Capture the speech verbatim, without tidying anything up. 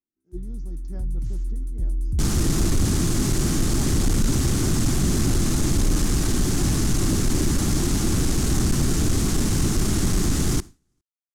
They're usually ten to fifteen years.